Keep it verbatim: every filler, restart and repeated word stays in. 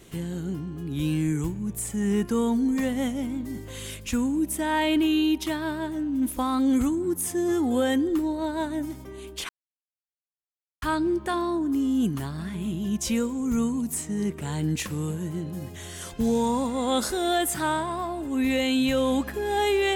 声音如此动人，住在你毡房如此温暖，尝到你奶酒如此甘醇，我和草原有个约